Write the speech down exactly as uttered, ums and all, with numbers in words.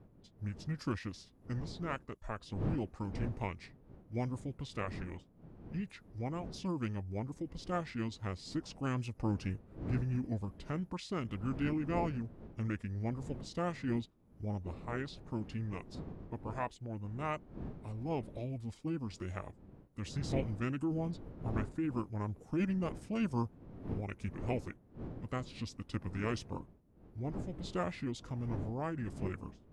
Meets nutritious in the snack that packs a real protein punch. Wonderful Pistachios. Each one-ounce serving of Wonderful Pistachios has six grams of protein, giving you over ten percent of your daily value and making Wonderful Pistachios one of the highest protein nuts. But perhaps more than that, I love all of the flavors they have. Their sea salt and vinegar ones are my favorite when I'm craving that flavor and want to keep it healthy. But that's just the tip of the iceberg. Wonderful Pistachios come in a variety of flavors,